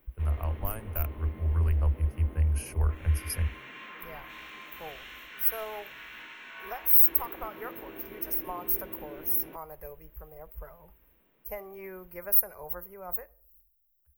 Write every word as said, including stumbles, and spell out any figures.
in the outline, that will really help you keep things short and succinct. Yeah, cool. So let's talk about your course. You just launched a course on Adobe Premiere Pro. Can you give us an overview of it?